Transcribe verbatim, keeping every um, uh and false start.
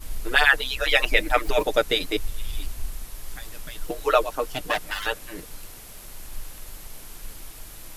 หน้านี้ก็ยังเห็นทำตัวปกติดีใครจะไปรู้เราว่าเขาคิดแบบนั้น